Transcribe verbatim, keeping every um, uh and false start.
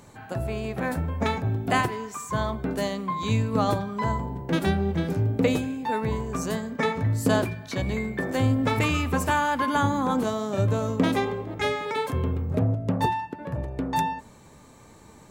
The fever, that is something you all know. Fever isn't such a new thing. Fever started long ago.